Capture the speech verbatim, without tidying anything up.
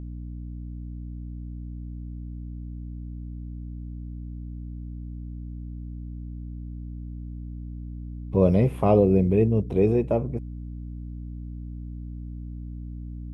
Pô, nem falo, eu lembrei no três aí tava.